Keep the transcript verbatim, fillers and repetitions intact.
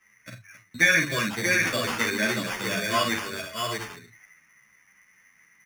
Very important, very important, obviously, obviously.